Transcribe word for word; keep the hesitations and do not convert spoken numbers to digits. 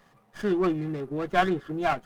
是位于美国加利福尼亚